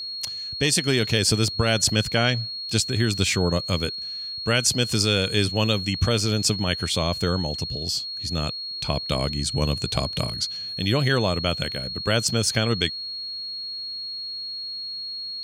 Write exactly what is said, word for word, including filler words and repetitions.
Basically, okay, so this Brad Smith guy, just the, here's the short of it. Brad Smith is a is one of the presidents of Microsoft. There are multiples. He's not top dog. He's one of the top dogs. And you don't hear a lot about that guy, but Brad Smith's kind of a big